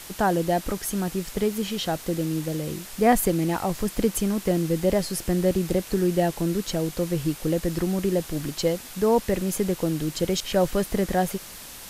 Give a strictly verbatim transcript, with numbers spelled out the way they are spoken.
totală de aproximativ treizeci și șapte de mii de lei. De asemenea, au fost reținute în vederea suspendării dreptului de a conduce autovehicule pe drumurile publice două permise de conducere și au fost retrase